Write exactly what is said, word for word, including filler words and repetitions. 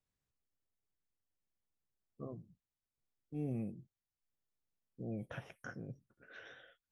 うん。うん。うん、確かに。